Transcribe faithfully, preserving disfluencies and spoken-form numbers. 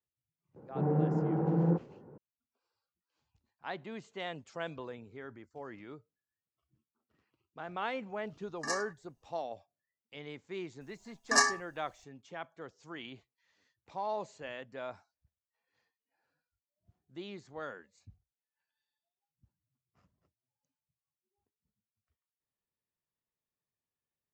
God bless you. I do stand trembling here before you. My mind went to the words of Paul in Ephesians. This is just introduction, chapter three. Paul said uh, these words.